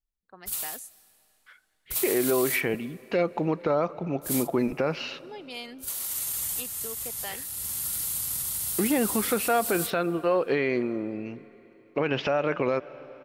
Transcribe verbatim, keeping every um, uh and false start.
¿Cómo estás? Hello, Sharita, ¿cómo estás? ¿Cómo que me cuentas? Muy bien. ¿Y tú qué tal? Bien, justo estaba pensando en... Bueno, estaba recordando